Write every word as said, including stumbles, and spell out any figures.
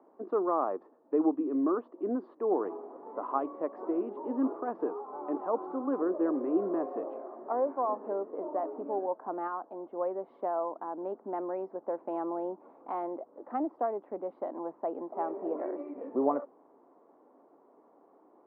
arrives, they will be immersed in the story. The high-tech stage is impressive and helps deliver their main message. Our overall hope is that people will come out, enjoy the show, uh, make memories with their family, and kind of start a tradition with Sight and Sound Theaters. We want to